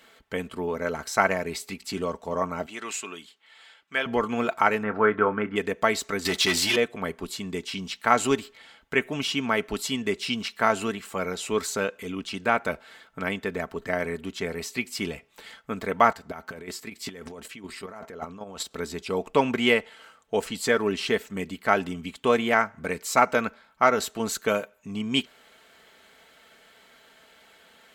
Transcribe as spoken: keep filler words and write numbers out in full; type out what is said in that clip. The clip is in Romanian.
Pentru relaxarea restricțiilor coronavirusului, Melbourne-ul are nevoie de o medie de paisprezece zile cu mai puțin de cinci cazuri, precum și mai puțin de cinci cazuri fără sursă elucidată, înainte de a putea reduce restricțiile. Întrebat dacă restricțiile vor fi ușurate la nouăsprezece octombrie, ofițerul șef medical din Victoria, Brett Sutton, a răspuns că nimic.